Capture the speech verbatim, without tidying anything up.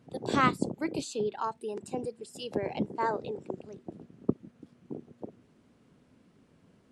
The pass ricocheted off the intended receiver and fell incomplete.